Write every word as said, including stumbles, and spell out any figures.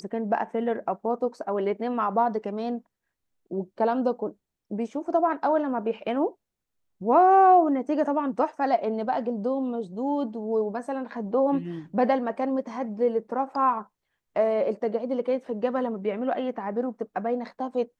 اذا كان بقى فيلر او بوتوكس او الاتنين مع بعض كمان والكلام ده كله. بيشوفوا طبعا اول لما بيحقنوا واو النتيجة طبعا تحفة، لان بقى جلدهم مشدود ومثلا خدهم مم. بدل ما كان متهدل اترفع، آه التجاعيد اللي كانت في الجبهة لما بيعملوا اي تعابير وبتبقى باينة اختفت.